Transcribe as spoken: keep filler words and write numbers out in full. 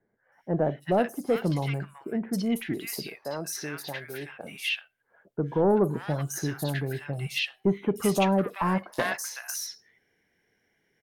And I'd love to take a moment to introduce you to the SoundsTrue Foundation. The goal of the SoundsTrue Foundation is to provide access